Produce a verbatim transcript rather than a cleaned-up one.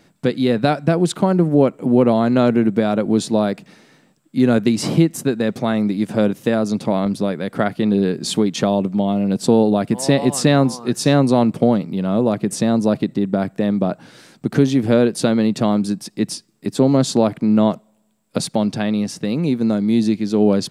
But yeah, that that was kind of what what I noted about it was like, you know, these hits that they're playing that you've heard a thousand times, like they crack into "Sweet Child of Mine," and it's all like it. Oh, it sounds nice. It sounds on point, you know, like it sounds like it did back then. But because you've heard it so many times, it's it's it's almost like not a spontaneous thing, even though music is always